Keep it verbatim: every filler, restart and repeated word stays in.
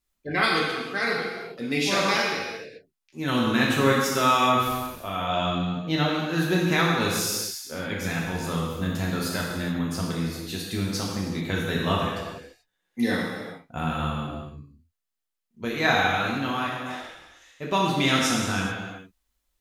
And that looked incredible. And they shot that day. You know, the Metroid stuff. Um, you know, there's been countless uh, examples of Nintendo stepping in when somebody's just doing something because they love it. Yeah. Um, but yeah, you know, I it bums me out sometimes